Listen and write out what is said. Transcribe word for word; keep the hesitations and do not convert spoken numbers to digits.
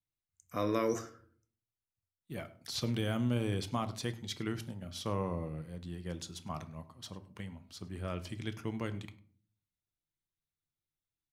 allow. Ja, som det er med smarte tekniske løsninger, så er de ikke altid smarte nok, og så er der problemer. Så vi har fik lidt klumper i den.